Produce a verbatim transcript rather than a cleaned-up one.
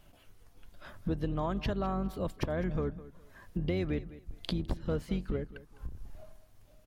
With the nonchalance of childhood, David keeps her secret.